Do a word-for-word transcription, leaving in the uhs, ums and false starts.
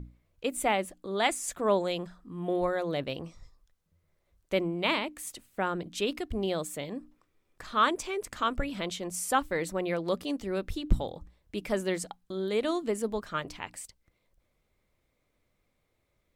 it says less scrolling, more living. The next, from Jacob Nielsen, content comprehension suffers when you're looking through a peephole because there's little visible context.